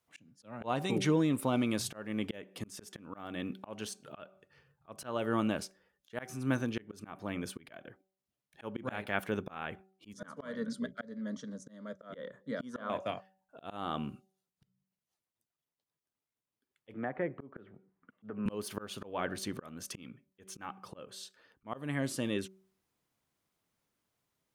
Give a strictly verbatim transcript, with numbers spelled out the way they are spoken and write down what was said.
All right. Well, I think cool. Julian Fleming is starting to get consistent run, and I'll just uh, I'll tell everyone this: Jackson Smith-Njigba's not playing this week either. He'll be right. back after the bye. He's That's why I didn't I didn't mention his name. I thought yeah, yeah. yeah he's out. I thought. Um, Emeka Egbuka's the most versatile wide receiver on this team. It's not close. Marvin Harrison is